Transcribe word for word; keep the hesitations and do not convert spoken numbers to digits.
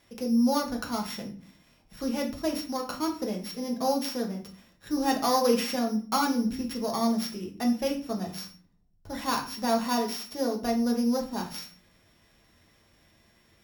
taken more precaution, if we had placed more confidence in an old servant who had always shown unimpeachable honesty and faithfulness, perhaps thou hadst still been living with us.